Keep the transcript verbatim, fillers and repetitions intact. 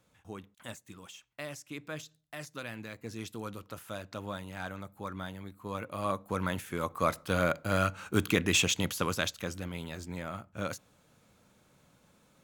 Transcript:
hogy ez tilos. Ehhez képest ezt a rendelkezést oldotta fel tavaly nyáron a kormány, amikor a kormányfő akart öt kérdéses népszavazást kezdeményezni a